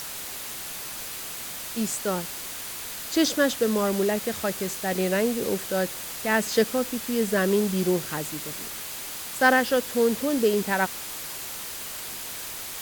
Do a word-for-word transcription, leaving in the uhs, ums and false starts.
ایستاد. چشمش به مارمولک خاکستری رنگی افتاد که از شکافی توی زمین بیرون خزیده بود. سرش را تون تون به این طرف